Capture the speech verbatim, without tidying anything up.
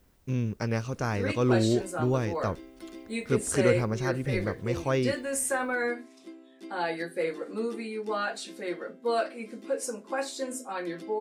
อืมอันเนี้ยเข้าใจแล้วก็รู้ด้วยแต่คือคือโดยธรรมชาติพี่เพลงแบบไม่ค่อย Uh, your favorite movie you watch, your favorite book. You could put some questions on your board.